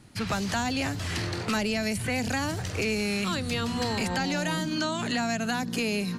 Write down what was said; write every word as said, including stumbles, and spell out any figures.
Su pantalla, María Becerra. Eh, Ay, mi amor. Está llorando, la verdad que